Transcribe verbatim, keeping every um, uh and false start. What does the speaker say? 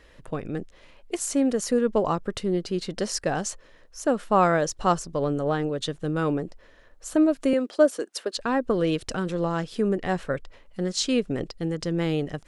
appointment, it seemed a suitable opportunity to discuss, so far as possible in the language of the moment, some of the implicits which I believe to underlie human effort and achievement in the domain of